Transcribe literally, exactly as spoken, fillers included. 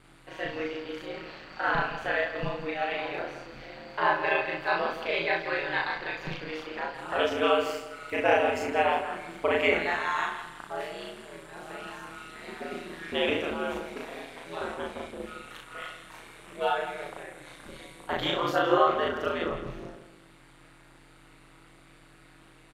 ser muy difícil um, saber cómo cuidar a ellos, uh, pero pensamos que ella fue una atracción turística. Halo chicos, ¿qué tal? La visita por aquí. Hola. Negrito. Aquí un saludo de nuestro amigo.